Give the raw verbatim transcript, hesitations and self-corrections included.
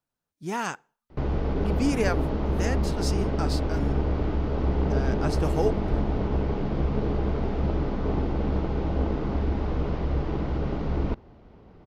Ja, Liberia werd gezien als, een, uh, als de hoop.